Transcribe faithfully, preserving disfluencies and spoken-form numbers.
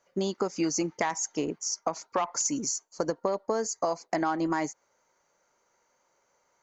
technique of using cascades of proxies for the purpose of anonymization.